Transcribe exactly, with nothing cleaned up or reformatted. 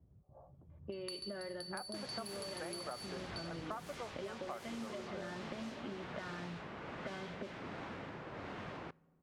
que la verdad no consigo la vida sin mi familia. El apoyo tan impresionante y tan, tan espectacular.